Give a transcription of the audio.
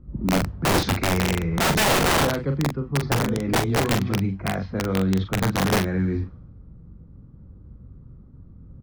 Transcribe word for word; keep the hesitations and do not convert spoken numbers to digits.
penso che ha capito forse è meglio che giudicassero gli ascoltatori magari